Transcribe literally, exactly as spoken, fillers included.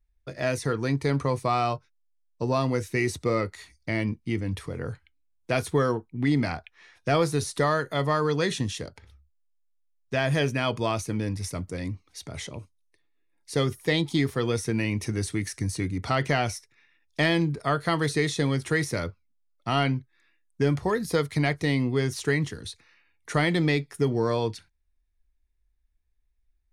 as her LinkedIn profile, along with Facebook and even Twitter. That's where we met. That was the start of our relationship. That has now blossomed into something special. So thank you for listening to this week's Kintsugi podcast and our conversation with Teresa on the importance of connecting with strangers, trying to make the world